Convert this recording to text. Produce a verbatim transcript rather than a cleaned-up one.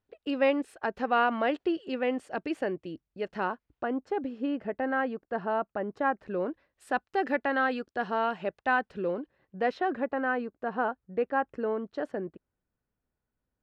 Events अथवा multi events अपि सन्ति, यथा पञ्चभिः घटनायुक्तः पञ्चाथ्लोन्, सप्त घटनायुक्तः हेप्टाथ्लोन्, दश घटनायुक्तः डेकाथ्लोन् च सन्ति।